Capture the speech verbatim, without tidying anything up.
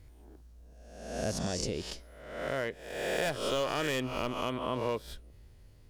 That's my take. All right. Yeah. So I'm in. I'm I'm I'm hooked.